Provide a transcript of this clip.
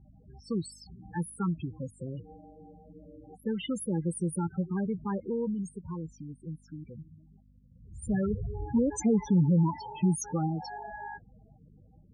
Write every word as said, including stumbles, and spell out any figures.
S O S, as some people say. Social services are provided by all municipalities in Sweden. So, we're taking him at his word.